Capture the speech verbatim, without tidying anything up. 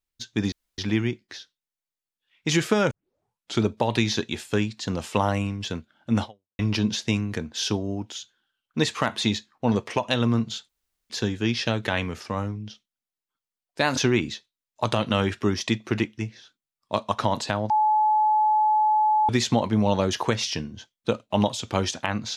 with his, his lyrics. He's referring to the bodies at your feet and the flames and, and the whole vengeance thing and swords. And this perhaps is one of the plot elements of the T V show Game of Thrones. The answer is, I don't know if Bruce did predict this. I, I can't tell. This might have been one of those questions that I'm not supposed to answer.